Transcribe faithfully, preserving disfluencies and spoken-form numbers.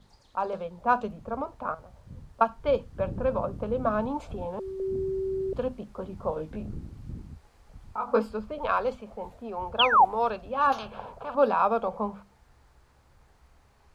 Alle ventate di tramontana batté per tre volte le mani insieme, tre piccoli colpi. A questo segnale si sentì un gran rumore di ali che volavano con